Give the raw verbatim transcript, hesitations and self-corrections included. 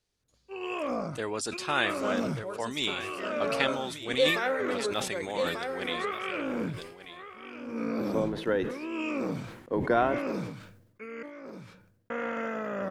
There was a time when, for me, a camel's whinny was nothing more than whinny. Psalmist writes, O God,